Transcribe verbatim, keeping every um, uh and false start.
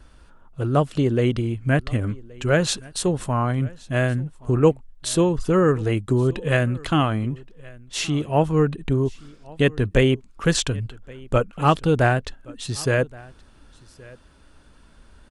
A lovely lady met him, dressed so fine, and who looked so thoroughly good and kind. She offered to get the babe christened, but after that, she said,